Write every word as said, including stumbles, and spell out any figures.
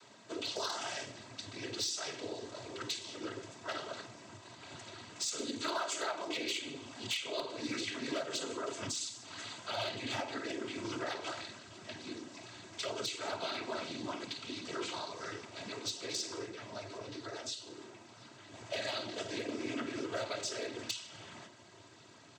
apply, be a disciple of a particular rabbi. So you've fill out your application, you show up with your three letters of reference, uh, you have your interview with a rabbi, and you tell this rabbi why you wanted to be their follower, and it was basically kind of like going to grad school. And at the end of the interview, the rabbi said,